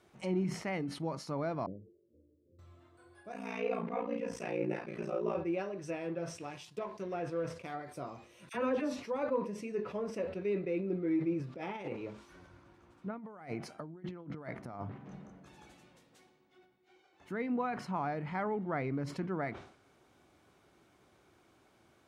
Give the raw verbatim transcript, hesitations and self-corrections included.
any sense whatsoever. But hey, I'm probably just saying that because I love the Alexander slash Doctor Lazarus character, and I just struggle to see the concept of him being the movie's baddie. Number eight, original director. DreamWorks hired Harold Ramis to direct